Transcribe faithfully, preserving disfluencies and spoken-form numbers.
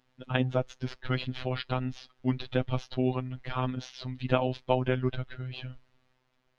Ohne Einsatz des Kirchenvorstands und der Pastoren kam es zum Wiederaufbau der Lutherkirche.